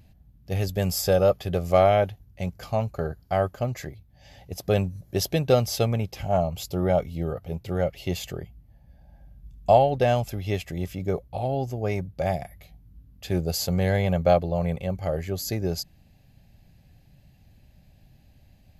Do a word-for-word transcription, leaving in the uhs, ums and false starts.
that has been set up to divide and conquer our country. It's been it's been done so many times throughout Europe and throughout history. All down through history, if you go all the way back to the Sumerian and Babylonian empires, you'll see this.